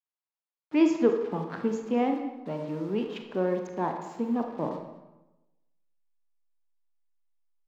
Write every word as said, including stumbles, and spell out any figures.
Please look for Christian when you reach Girl Guides Singapore.